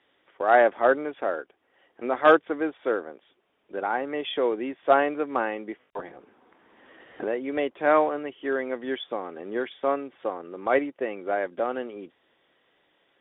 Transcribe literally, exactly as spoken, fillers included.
For I have hardened his heart, and the hearts of his servants, that I may show these signs of mine before him, and that you may tell in the hearing of your son and your son's son the mighty things I have done in Egypt,